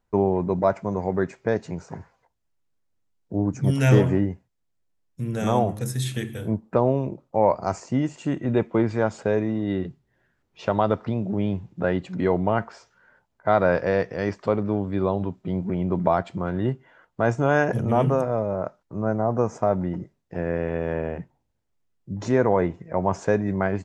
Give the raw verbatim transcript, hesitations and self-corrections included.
do, do Batman do Robert Pattinson, o último que teve Não, aí. não, nunca Não? assisti, cara. Então, ó, assiste e depois vê a série chamada Pinguim, da H B O Max. Cara, é, é a história do vilão do Pinguim do Batman ali, mas não é Uhum. nada, não é nada, sabe, é, de herói. É uma série mais